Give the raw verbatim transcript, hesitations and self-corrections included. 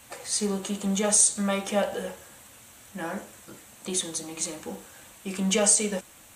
See, look, you can just make out the, no, this one's an example. You can just see the